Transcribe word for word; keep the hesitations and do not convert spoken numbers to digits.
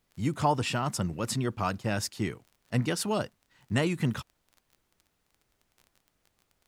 You call the shots on what's in your podcast queue. And guess what? Now you can call